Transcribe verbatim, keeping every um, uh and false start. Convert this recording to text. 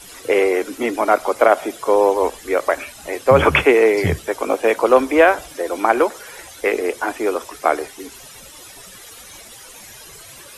eh, mismo narcotráfico, bueno, eh, todo lo que sí. se conoce de Colombia, de lo malo, eh, han sido los culpables, ¿sí?